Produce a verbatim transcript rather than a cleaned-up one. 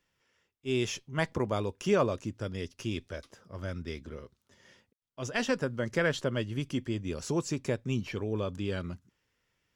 és megpróbálok kialakítani egy képet a vendégről. Az esetedben kerestem egy Wikipédia szócikket, nincs rólad ilyen